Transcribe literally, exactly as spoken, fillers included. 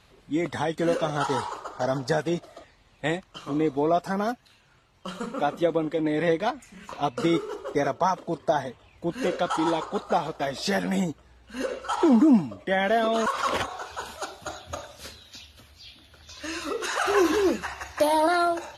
ये ढाई किलो कहाँ थे हरामजादी है। तूने बोला था ना कातिया बनकर नहीं रहेगा। अब देख तेरा बाप कुत्ता है, कुत्ते का पिल्ला कुत्ता होता है, शेर नहीं। डुम डुम टेढ़े हो टेढ़े